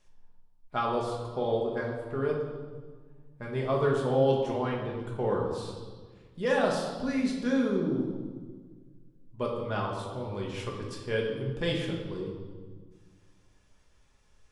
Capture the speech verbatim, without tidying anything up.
Alice called after it, and the others all joined in chorus. Yes, please do! But the mouse only shook its head impatiently.